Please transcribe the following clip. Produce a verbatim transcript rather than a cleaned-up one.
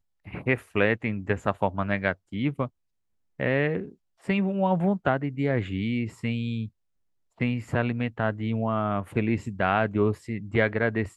refletem dessa forma negativa, é, sem uma vontade de agir, sem, sem se alimentar de uma felicidade ou se, de agradecer